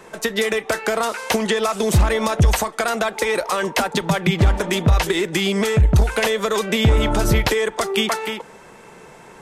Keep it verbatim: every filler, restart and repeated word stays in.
ਜਿਹੜੇ ਟੱਕਰਾਂ ਖੁੰਝੇ ਲਾ ਦੂੰ ਸਾਰੇ ਮਾਚੋ ਫੱਕਰਾਂ ਦਾ ਢੇਰ ਅਨਟੱਚ ਬਾਡੀ ਜੱਟ ਦੀ ਬਾਬੇ ਦੀ ਮੇਰ ਠੋਕਣੇ ਵਿਰੋਧੀ ਇਹੀ ਫਸੀ ਢੇਰ ਪੱਕੀ